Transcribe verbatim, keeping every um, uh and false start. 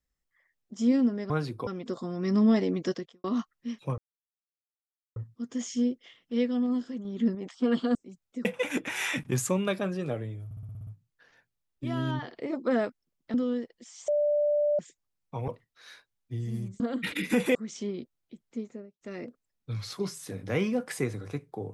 自由の女マジか。神とかも目の前で見たときは、え、はい。私、映画の中にいるみたいな言って、え、そんな感じになるんや。いえー、やー、やっぱ、あの、しあ、まえー、うん欲しい、言っていただきたい。でもそうっすよね。大学生とか結構